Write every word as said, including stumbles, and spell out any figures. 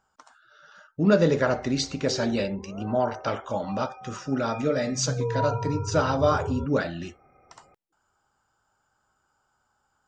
Una delle caratteristiche salienti di Mortal Kombat fu la violenza che caratterizzava i duelli.